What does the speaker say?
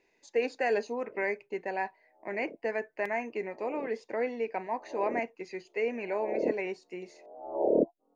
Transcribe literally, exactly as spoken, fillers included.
teistele suurprojektidele on ettevõte mänginud olulist rolli ka Maksuameti süsteemi loomisel Eestis.